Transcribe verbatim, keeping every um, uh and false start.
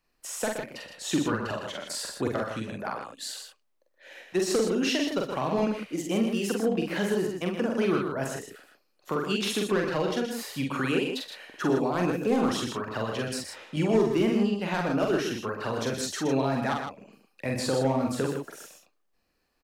Second, superintelligence with our human values. This solution to the problem is infeasible because it is infinitely regressive. For each superintelligence you create to align the former superintelligence, you will then need to have another superintelligence to align that one, and so on and so forth.